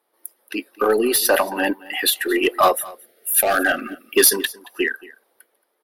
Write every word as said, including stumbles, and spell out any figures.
The early settlement history of Farnham isn't clear.